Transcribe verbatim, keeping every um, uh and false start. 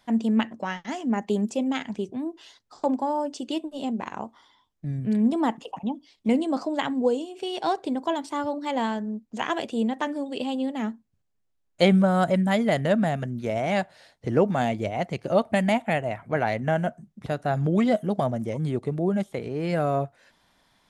ăn thì mặn quá ấy, mà tìm trên mạng thì cũng không có chi tiết như em bảo. Ừ. Ừ, nhưng mà thì bảo nhá, nếu như mà không giã muối với ớt thì nó có làm sao không, hay là giã vậy thì nó tăng hương vị hay như thế nào? em ờ, em thấy là nếu mà mình giã thì lúc mà giã thì cái ớt nó nát ra nè, với lại nó nó sao ta, muối á, lúc mà mình giã nhiều cái muối nó sẽ ờ,